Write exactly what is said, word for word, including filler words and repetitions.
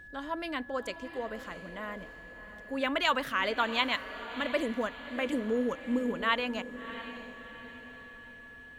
แล้วถ้าไม่งั้นโปรเจกต์ที่กูเอาไปขายหัวหน้าเนี่ยกูยังไม่ได้เอาไปขายเลยตอนนี้เนี่ยมันไปถึงหัวไปถึงมือหัวมือหัวหน้าได้ยังไง